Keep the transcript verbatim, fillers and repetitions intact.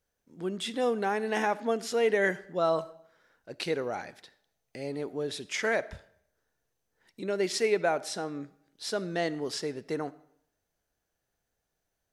Wouldn't you know, nine and a half months later, well, a kid arrived. And it was a trip. You know, they say about some, some men will say that they don't